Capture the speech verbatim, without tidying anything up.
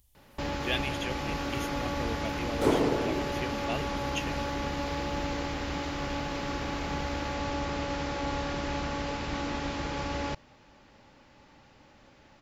Janis Joplin hizo una provocativa versión de la canción Bad Bunch.